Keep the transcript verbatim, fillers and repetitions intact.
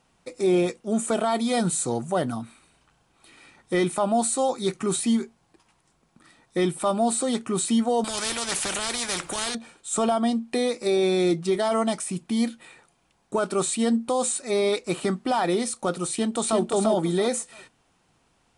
Eh, un Ferrari Enzo, bueno, el famoso y exclusivo el famoso y exclusivo modelo de Ferrari del cual solamente eh, llegaron a existir cuatrocientos eh, ejemplares, cuatrocientos automóviles.